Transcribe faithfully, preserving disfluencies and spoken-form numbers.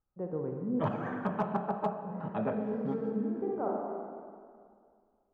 근데 너 웬일이야? 아, 나, 힘든가?